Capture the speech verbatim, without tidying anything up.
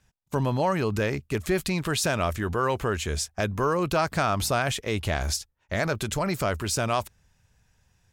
For Memorial Day, get fifteen percent off your Burrow purchase at burrow dot com slash A cast and up to twenty-five percent off